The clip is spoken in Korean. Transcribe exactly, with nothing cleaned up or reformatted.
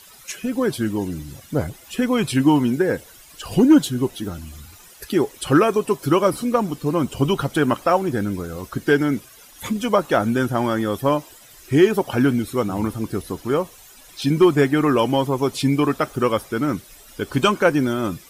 최고의 즐거움입니다. 네. 최고의 즐거움인데 전혀 즐겁지가 않아요. 특히 전라도 쪽 들어간 순간부터는 저도 갑자기 막 다운이 되는 거예요. 그때는 삼 주밖에 안 된 상황이어서 계속 관련 뉴스가 나오는 상태였었고요. 진도 대교를 넘어서서 진도를 딱 들어갔을 때는 그 전까지는